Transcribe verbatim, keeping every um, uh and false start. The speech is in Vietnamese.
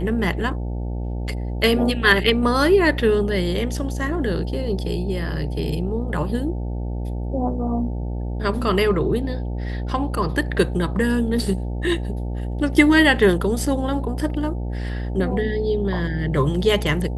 nó mệt lắm. Em nhưng mà em mới ra trường thì em xông xáo được, chứ chị giờ chị muốn đổi hướng, Dạ vâng. không còn đeo đuổi nữa, không còn tích cực nộp đơn nữa. Lúc trước mới ra trường cũng sung lắm, cũng thích lắm nộp đơn, nhưng mà đụng va chạm thực